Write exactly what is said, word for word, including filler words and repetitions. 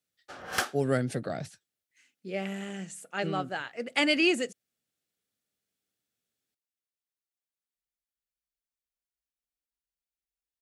or room for growth. Yes, I mm. love that. And it is, it's